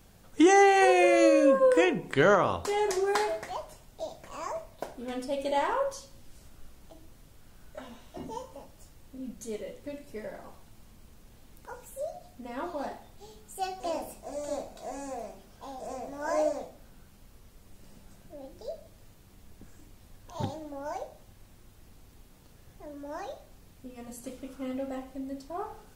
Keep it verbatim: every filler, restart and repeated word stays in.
Yay! Woo! Good girl. Good work. You want to take it out? You did it. Good girl. Now what? You're going to stick the candle back in the top?